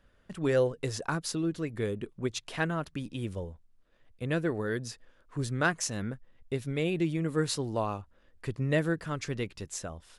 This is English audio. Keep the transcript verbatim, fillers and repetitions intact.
That will is absolutely good which cannot be evil. In other words, whose maxim, if made a universal law, could never contradict itself.